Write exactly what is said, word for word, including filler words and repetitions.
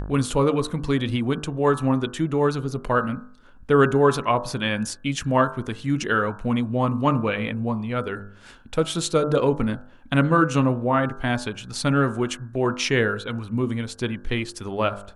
When his toilet was completed, he went towards one of the two doors of his apartment. There were doors at opposite ends, each marked with a huge arrow pointing one one way and one the other, touched the stud to open it, and emerged on a wide passage, the center of which bore chairs and was moving at a steady pace to the left.